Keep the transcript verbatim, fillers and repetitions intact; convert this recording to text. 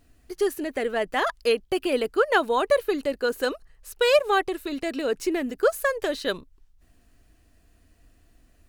చూసిన తర్వాత ఎట్టకేలకు నా వాటర్ ఫిల్టర్ కోసం స్పేర్ వాటర్ ఫిల్టర్లు వచ్చినందుకు సంతోషం.